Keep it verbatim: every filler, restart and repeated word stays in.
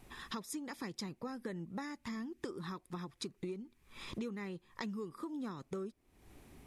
Học sinh đã phải trải qua gần ba tháng tự học và học trực tuyến. Điều này ảnh hưởng không nhỏ tới